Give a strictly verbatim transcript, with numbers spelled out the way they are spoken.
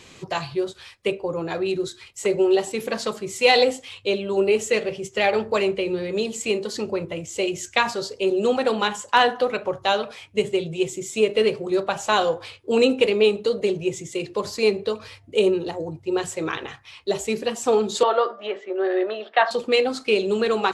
contagios de coronavirus. Según las cifras oficiales, el lunes se registraron cuarenta y nueve mil ciento cincuenta y seis casos, el número más alto reportado desde el diecisiete de julio pasado, un incremento del dieciséis por ciento en la última semana. Las cifras son solo diecinueve mil casos menos que el número más